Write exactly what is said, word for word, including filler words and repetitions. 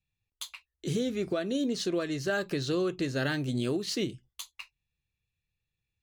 Hivi kwa nini suruali zake zote za rangi nyeusi?